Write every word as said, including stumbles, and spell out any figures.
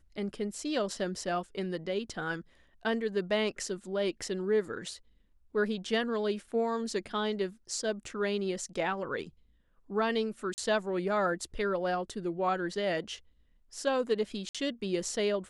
and conceals himself in the daytime under the banks of lakes and rivers, where he generally forms a kind of subterraneous gallery, running for several yards parallel to the water's edge, so that if he should be assailed